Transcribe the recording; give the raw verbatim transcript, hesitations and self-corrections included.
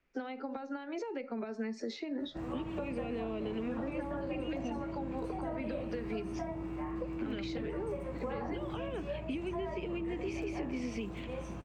Não é com base na amizade, é com base nessas cenas. Pois, olha, olha, não me parece. Se ela convidou o David. Não quis saber. Por exemplo. Ah, eu ainda, eu ainda disse isso, eu disse assim.